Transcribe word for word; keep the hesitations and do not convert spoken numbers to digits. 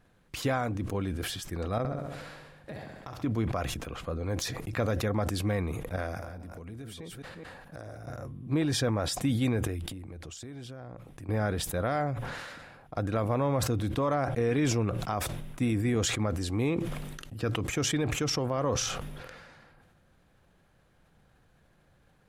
Ποια αντιπολίτευση στην Ελλάδα? Ε, αυτή που υπάρχει τέλος πάντων, έτσι, η κατακαιρματισμένη ε, αντιπολίτευση. Ε, μίλησε μας τι γίνεται εκεί με το ΣΥΡΙΖΑ, τη Νέα Αριστερά. Αντιλαμβανόμαστε ότι τώρα ερίζουν αυτοί οι δύο σχηματισμοί για το ποιος είναι πιο σοβαρός.